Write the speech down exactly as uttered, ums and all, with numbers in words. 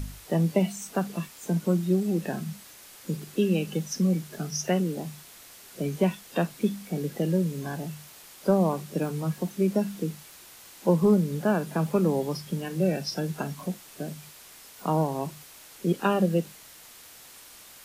Den bästa platsen på jorden. Ett eget smultronställe. Där hjärtat tickar lite lugnare. Dagdrömmar får flyga fritt. Och hundar kan få lov att springa lösa utan koppel. Ja, i Arvid